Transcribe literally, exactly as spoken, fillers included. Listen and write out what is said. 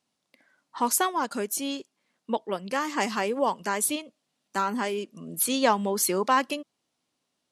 學生話佢知木倫街係喺黃大仙，但係唔知有冇小巴經